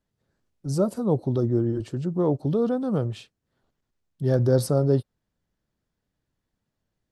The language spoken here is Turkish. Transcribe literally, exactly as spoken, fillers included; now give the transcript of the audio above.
Zaten okulda görüyor çocuk ve okulda öğrenememiş. Yani dershanede